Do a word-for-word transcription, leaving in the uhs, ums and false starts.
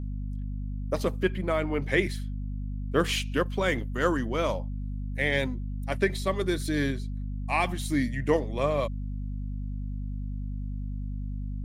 That's a fifty-nine win pace. They're they're playing very well. And I think some of this is, obviously, you don't love